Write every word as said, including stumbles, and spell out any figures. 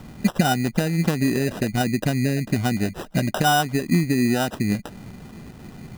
This time, the presence of the airship had become known to hundreds, and the clouds were easily accident.